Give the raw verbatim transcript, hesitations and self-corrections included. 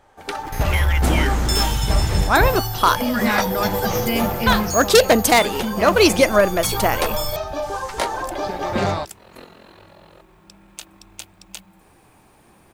Why do we have a pot? We're keeping Teddy. Nobody's getting rid of Mister Teddy.